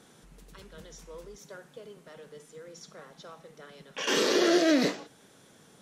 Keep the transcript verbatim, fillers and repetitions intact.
I'm gonna slowly start getting better. This series scratch off and die in a